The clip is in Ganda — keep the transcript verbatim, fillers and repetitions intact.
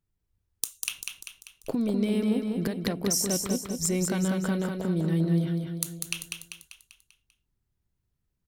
kumi n'emu gatta ku ssatu zenkanankana kumi na nnya.